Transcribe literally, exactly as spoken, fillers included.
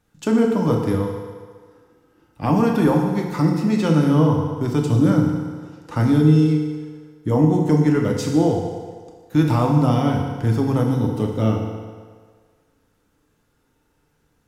점이었던 것 같아요. 아무래도 영국이 강팀이잖아요. 그래서 저는 당연히 영국 경기를 마치고 그 다음날 배송을 하면 어떨까.